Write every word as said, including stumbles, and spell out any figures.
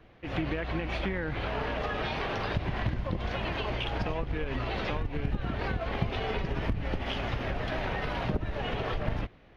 Be back next year. It's all good. It's all good.